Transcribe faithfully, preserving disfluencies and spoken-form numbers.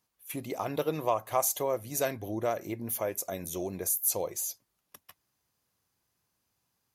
Für die anderen war Kastor wie sein Bruder ebenfalls ein Sohn des Zeus.